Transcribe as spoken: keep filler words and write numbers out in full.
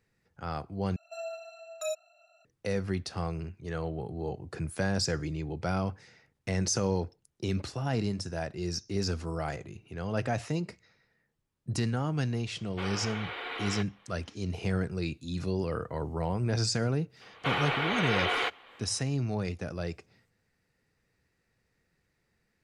Uh, one, every tongue, you know, will, will confess, every knee will bow. And so implied into that is is a variety, you know, like I think denominationalism isn't like inherently evil or, or wrong necessarily, but like what if the same way that like